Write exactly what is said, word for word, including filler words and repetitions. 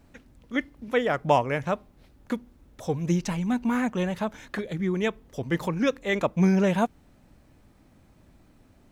ไม่อยากบอกเลยครับคือผมดีใจมากๆเลยนะครับคือไอวิวเนี่ยผมเป็นคนเลือกเองกับมือเลยครับ